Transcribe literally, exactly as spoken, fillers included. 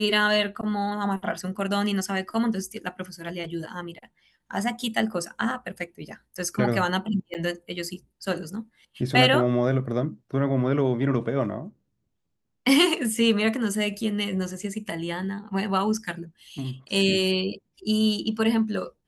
ir a ver cómo amarrarse un cordón y no sabe cómo, entonces la profesora le ayuda. Ah, mira, haz aquí tal cosa. Ah, perfecto, y ya. Entonces como que Claro. van aprendiendo ellos sí, solos, ¿no? Y suena como Pero modelo, perdón, suena como modelo bien europeo, ¿no? sí, mira que no sé de quién es, no sé si es italiana, voy, voy a buscarlo. Mm, sí. Eh, y, y, por ejemplo,